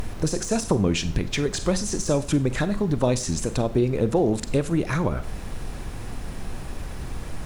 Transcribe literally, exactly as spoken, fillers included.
The successful motion picture expresses itself through mechanical devices that are being evolved every hour.